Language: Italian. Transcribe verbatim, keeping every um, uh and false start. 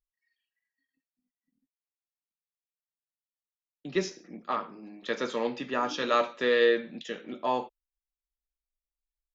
In che... s- Ah, cioè, nel senso, non ti piace l'arte... Cioè, oh,